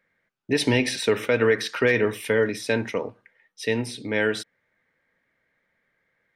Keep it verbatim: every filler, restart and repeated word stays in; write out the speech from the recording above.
This makes Sir Fredericks crater fairly central, since Mare's